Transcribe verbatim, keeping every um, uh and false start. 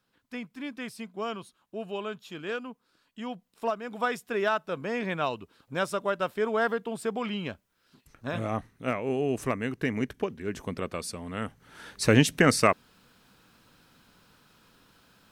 tem trinta e cinco anos, o volante chileno, e o Flamengo vai estrear também, Reinaldo, nessa quarta-feira, o Everton Cebolinha. Né? É, é, o Flamengo tem muito poder de contratação, né? Se a gente pensar